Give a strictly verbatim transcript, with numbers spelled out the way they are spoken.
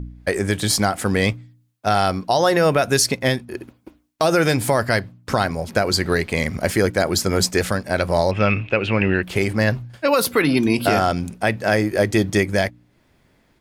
I, they're just not for me. Um, all I know about this game, and other than Far Cry Primal, that was a great game. I feel like that was the most different out of all of them. That was when we were caveman. It was pretty unique. Yeah. Um, I, I I did dig that.